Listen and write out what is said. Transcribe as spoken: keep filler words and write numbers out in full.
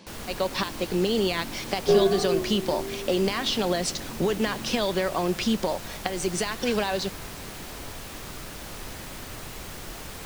Psychopathic maniac that killed his own people. A nationalist would not kill their own people. That is exactly what I was